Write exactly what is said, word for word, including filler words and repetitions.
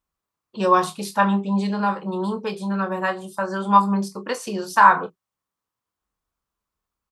E eu acho que isso tá me impedindo na me impedindo, na verdade, de fazer os movimentos que eu preciso, sabe?